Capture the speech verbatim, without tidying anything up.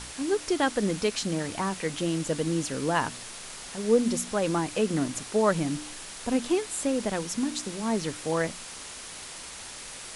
I looked it up in the dictionary after James Ebenezer left. I wouldn't display my ignorance afore him, but I can't say that I was much the wiser for it.